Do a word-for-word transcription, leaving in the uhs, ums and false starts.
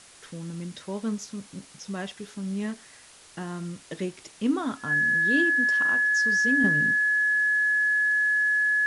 tun. Eine Mentorin zum, zum Beispiel von mir ähm, regt immer an, jeden Tag zu singen.